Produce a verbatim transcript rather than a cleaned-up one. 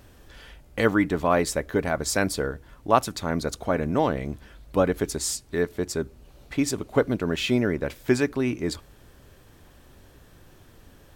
every device that could have a sensor, lots of times that's quite annoying, but if it's a, if it's a piece of equipment or machinery that physically is